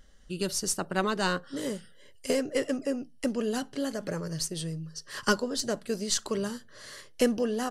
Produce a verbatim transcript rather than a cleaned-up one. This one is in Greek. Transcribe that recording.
γεύσες τα πράγματα. Ναι. Είναι ε, ε, ε, ε, πολλά απλά τα πράγματα στη ζωή μας. Ακόμα σε τα πιο δύσκολα, είναι πολλά